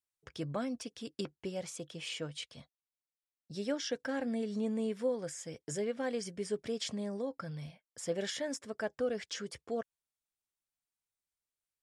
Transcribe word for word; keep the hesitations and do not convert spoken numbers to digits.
бантики и персики щечки. Ее шикарные льняные волосы завивались в безупречные локоны, совершенство которых чуть пор...